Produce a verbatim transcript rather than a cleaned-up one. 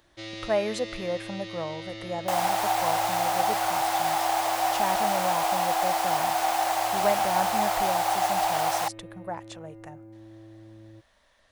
The players appeared from the grove at the other end of the court in their vivid costumes, chatting and laughing with their friends, who went down from the piazzas and terraces to congratulate them.